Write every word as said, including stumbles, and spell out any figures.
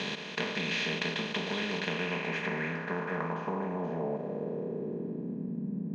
capisce che tutto quello che aveva costruito erano solo illusioni.